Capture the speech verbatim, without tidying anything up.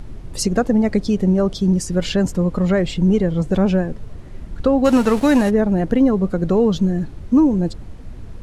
Всегда-то меня какие-то мелкие несовершенства в окружающем мире раздражают. Кто угодно другой, наверное, принял бы как должное. Ну,